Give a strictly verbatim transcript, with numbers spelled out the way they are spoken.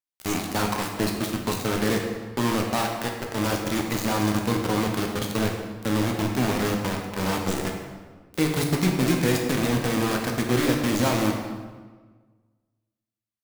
di fianco a questo si possono avere solo una parte e con altri esami di controllo che le persone hanno avuto un tumore epatico. E questo tipo di test rientra in una categoria di esami